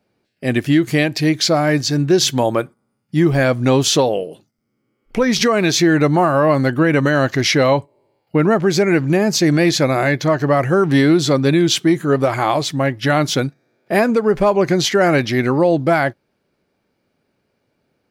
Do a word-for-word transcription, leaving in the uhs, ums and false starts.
And if you can't take sides in this moment, you have no soul. Please join us here tomorrow on The Great America Show when Representative Nancy Mason and I talk about her views on the new Speaker of the House, Mike Johnson, and the Republican strategy to roll back